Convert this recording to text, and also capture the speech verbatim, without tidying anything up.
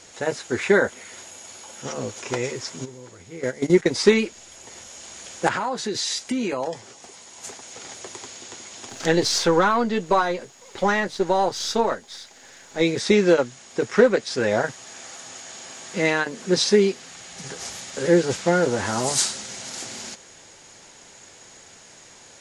That's for sure. Okay, let's move over here. And you can see the house is steel and it's surrounded by plants of all sorts. Uh, you can see the, the privets there. And let's see, there's the front of the house.